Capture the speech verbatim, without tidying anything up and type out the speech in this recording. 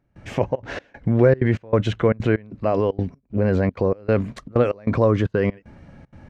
before, way before just going through that little winner's enclosure, the, the little enclosure thing.